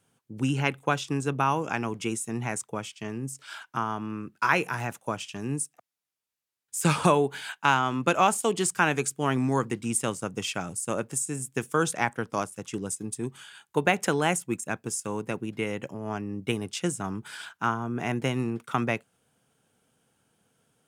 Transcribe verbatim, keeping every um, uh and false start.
we had questions about. I know Jason has questions. Um, I I have questions. So, um, but also just kind of exploring more of the details of the show. So, if this is the first afterthoughts that you listen to, go back to last week's episode that we did on Dana Chisholm, um, and then come back.